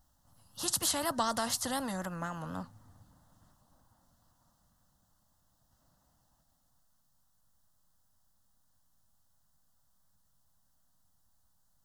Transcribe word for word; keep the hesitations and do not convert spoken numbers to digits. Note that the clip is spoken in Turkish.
Hiçbir şeyle bağdaştıramıyorum ben bunu.